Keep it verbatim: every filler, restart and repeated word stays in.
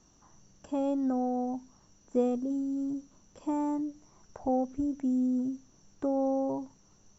캐노, 제리, 캔, 포비비, 또